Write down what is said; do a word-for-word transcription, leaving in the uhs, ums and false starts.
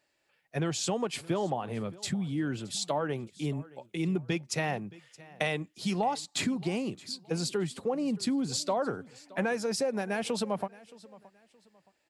And there's so much film on him of two years of starting in in the Big Ten, and he lost two games as a starter. He's twenty and two as a starter. And as I said in that national semifinal,